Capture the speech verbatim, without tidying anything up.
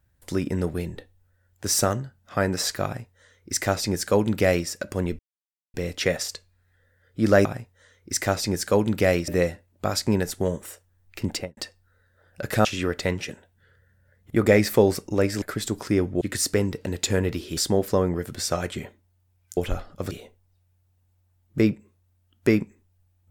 fleet in the wind. The sun, high in the sky, is casting its golden gaze upon your bare chest. You lay by, is casting its golden gaze there, basking in its warmth, content. A calm catches your attention. Your gaze falls lazily crystal clear water. You could spend an eternity here. A small flowing river beside you. Water of a year. Beep, beep.